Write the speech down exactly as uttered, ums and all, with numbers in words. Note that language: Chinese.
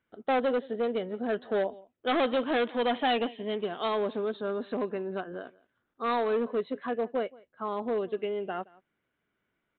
到这个时间点就开始拖，然后就开始拖到下一个时间点啊，我什么时候时候给你转正啊，我就回去开个会，开完会我就给你答复。